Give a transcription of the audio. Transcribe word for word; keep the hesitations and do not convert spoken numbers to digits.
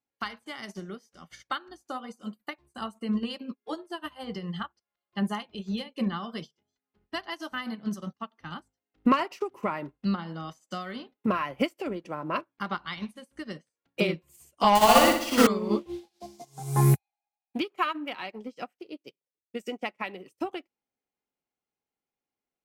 Falls ihr also Lust auf spannende Storys und Facts aus dem Leben unserer Heldinnen habt, dann seid ihr hier genau richtig. Hört also rein in unseren Podcast. Mal True Crime, mal Love Story, mal History Drama. Aber eins ist gewiss. It's all true. Wie kamen wir eigentlich auf die Idee? Wir sind ja keine Historiker.